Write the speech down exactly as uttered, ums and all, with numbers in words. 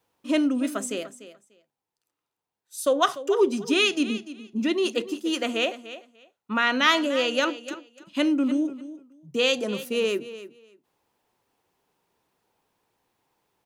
hendu wifa seeɗa so waxtuuji jeeɗiɗi joni e kikiiɗe he ma naange he yaltu hendu ndu deeƴa no feewi